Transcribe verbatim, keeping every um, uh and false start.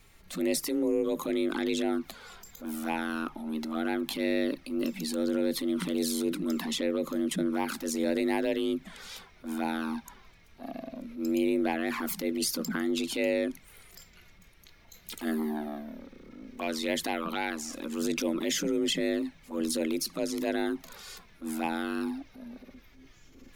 تونستیم مرور بکنیم علی جان و امیدوارم که این اپیزود رو بتونیم خیلی زود منتشر بکنیم چون وقت زیادی نداریم و میریم برای هفته بیست و پنجی که بازیاش در واقع از روز جمعه شروع میشه. وولز و لیدز بازی دارن و